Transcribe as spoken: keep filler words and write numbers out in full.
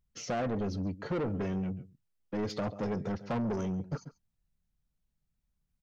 excited as we could have been based off the, their fumbling.